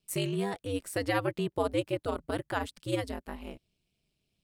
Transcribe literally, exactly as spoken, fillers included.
سیلیا ایک سجاوٹی پودے کے طور پر کاشت کیا جاتا ہے۔